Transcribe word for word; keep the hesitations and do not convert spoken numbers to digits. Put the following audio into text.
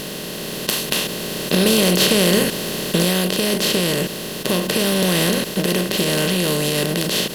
Me acel, nyaga ki acel, poke angwen bedo pyera aryo wiye abic.